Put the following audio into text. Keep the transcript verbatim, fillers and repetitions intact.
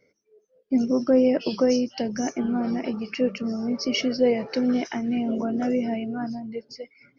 Imvugo ye ubwo yitaga Imana igicucu mu minsi ishize yatumye anengwa n'abihayimana ndetse